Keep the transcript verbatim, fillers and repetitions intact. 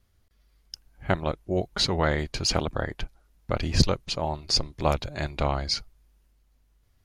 Hamlet walks away to celebrate, but he slips on some blood and dies.